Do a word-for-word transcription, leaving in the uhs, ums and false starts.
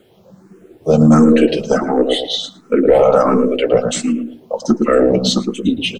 Then mounted their horses, they brought down in the direction of the pyramids of Egypt.